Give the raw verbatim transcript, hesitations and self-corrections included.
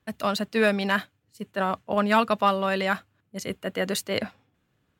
että on se työ minä, sitten on jalkapalloilija ja sitten tietysti